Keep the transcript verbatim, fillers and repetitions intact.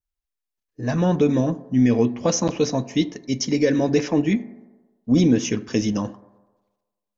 L'amendement numéro trois cent soixante-huit est-il également défendu ? Oui, monsieur le président.